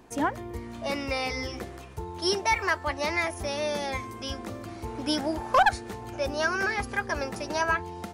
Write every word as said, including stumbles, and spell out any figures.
En el kinder me ponían a hacer dibujos. Tenía un maestro que me enseñaba